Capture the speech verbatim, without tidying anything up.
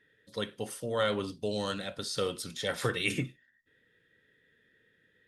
like before I was born episodes of Jeopardy.